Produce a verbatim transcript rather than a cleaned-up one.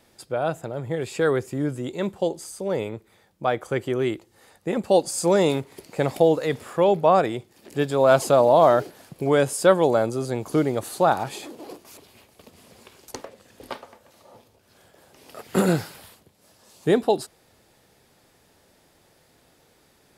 It's Beth, and I'm here to share with you the Impulse Sling by Click Elite. The Impulse Sling can hold a pro body digital S L R with several lenses, including a flash. The Impulse